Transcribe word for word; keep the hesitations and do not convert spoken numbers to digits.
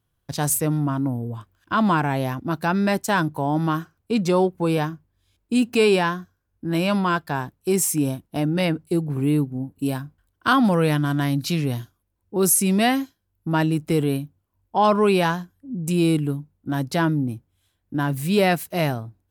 kachasị mma n'ụwa. A maara ya maka mmecha nke ọma, ije ụkwụ ya, ike ya na ịma ka esi eme egwuregwu ya. A mụrụ ya na Naịjirịa. Osimhen malitere ọrụ ya dị elu na Germany na V F L